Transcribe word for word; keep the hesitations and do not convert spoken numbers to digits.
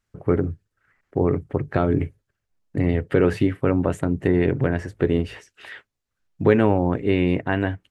acuerdo, por, por cable. Eh, pero sí, fueron bastante buenas experiencias. Bueno, eh, Ana.